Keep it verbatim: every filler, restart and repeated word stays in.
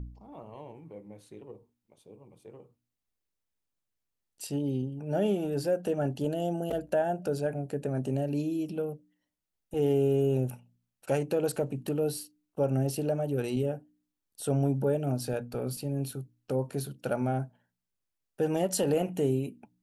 Ah, no, me, me sirve, me sirve, me sirve. Sí, no, y o sea, te mantiene muy al tanto, o sea, como que te mantiene al hilo. Eh, Casi todos los capítulos, por no decir la mayoría, son muy buenos, o sea, todos tienen su toque, su trama, pues muy excelente.